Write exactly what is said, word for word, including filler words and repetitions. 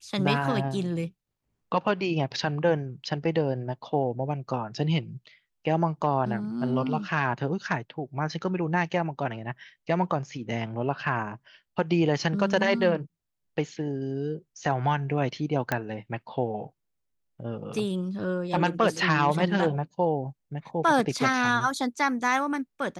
ฉันไม่บ้าเคยกินเลยก็พอดีไงฉันเดินฉันไปเดินแมคโครเมื่อวันก่อนฉันเห็นแก้วมังกรอือ่ะมันลดราคามเธอเอ้ยขายถูกมากฉันก็ไม่รู้หน้าแก้วมังกรอย่างไงนะแก้วมังกรสีแดงลดราคาพอดีเลยฉันอืก็จะได้เดินมไปซื้อแซลมอนด้วยที่เดียวกันเลยแมคโครเออจริงเธออแต่มันย่าลืมไปเปิดเช้าซื้อไหมเธอฉันแบบแมคโครแมคโครปเปิกติเปิดดเช้าเช้าไหมฉันจำได้ว่ามันเปิดแต่